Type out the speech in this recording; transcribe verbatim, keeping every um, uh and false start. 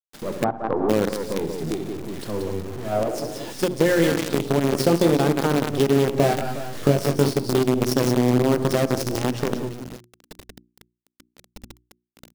Like, that's the worst case to be totally. Yeah, that's a, it's a very interesting point. It's something that I'm kind of getting at that precipice of needing to say anymore, because I was natural.